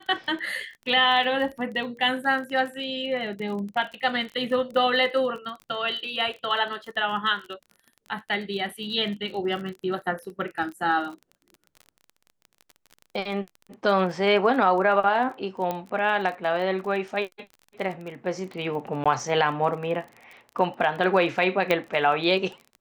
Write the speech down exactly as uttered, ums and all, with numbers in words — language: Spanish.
Claro, después de un cansancio así, de, de un, prácticamente hizo un doble turno todo el día y toda la noche trabajando. Hasta el día siguiente, obviamente iba a estar súper cansado. Entonces, bueno, Aura va y compra la clave del Wi-Fi, tres mil pesitos. Y digo, ¿cómo hace el amor? Mira, comprando el Wi-Fi para que el pelado llegue.